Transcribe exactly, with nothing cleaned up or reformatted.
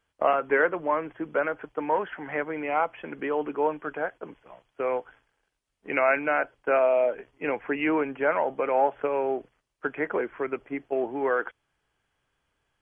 uh, they're the ones who benefit the most from having the option to be able to go and protect themselves. So, you know, I'm not, uh, you know, for you in general, but also particularly for the people who are